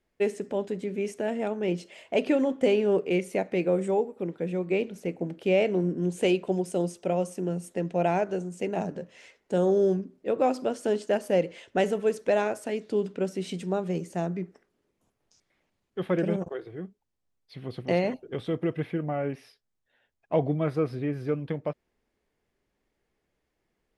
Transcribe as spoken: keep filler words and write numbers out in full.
Desse ponto de vista, realmente. É que eu não tenho esse apego ao jogo, que eu nunca joguei, não sei como que é, não, não sei como são as próximas temporadas, não sei nada. Então, eu gosto bastante da série, mas eu vou esperar sair tudo pra eu assistir de uma vez, sabe? Eu faria a mesma Pra... coisa, viu? Se você fosse É? você. Eu sou, eu prefiro mais. Algumas das vezes eu não tenho